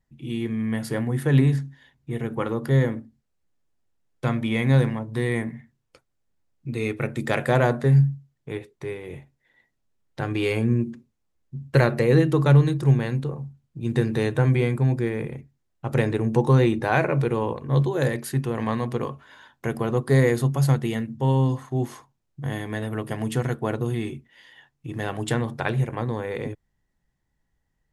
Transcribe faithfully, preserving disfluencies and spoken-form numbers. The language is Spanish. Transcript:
y me hacía muy feliz. Y recuerdo que también, además de, de practicar karate, este, también traté de tocar un instrumento. Intenté también como que aprender un poco de guitarra, pero no tuve éxito, hermano. Pero recuerdo que esos pasatiempos, uf, me, me desbloquean muchos recuerdos y, y me da mucha nostalgia, hermano. Eh,